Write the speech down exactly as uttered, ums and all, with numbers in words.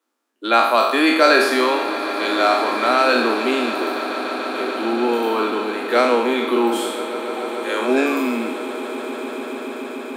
La fatídica lesión en la jornada del domingo que tuvo el dominicano Oneil Cruz en un